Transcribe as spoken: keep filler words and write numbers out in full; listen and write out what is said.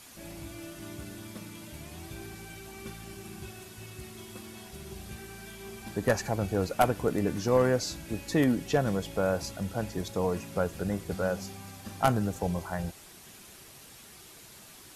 The guest cabin feels adequately luxurious, with two generous berths and plenty of storage both beneath the berths and in the form of hanging.